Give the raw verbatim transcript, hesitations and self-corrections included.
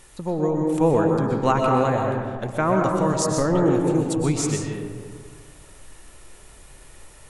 Percival rode forward through the blackened land and found the forest burning and the fields wasted.